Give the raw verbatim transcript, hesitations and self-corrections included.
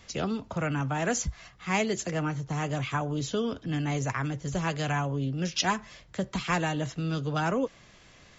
እቲኦም ኮሮና ቫይረስ ሓይል ጸገማት ተሃገር ሓዊሱ ንናይ ዝዓመት ዝሃገራዊ ምርጫ ከተሓላለፍ ምግባሩ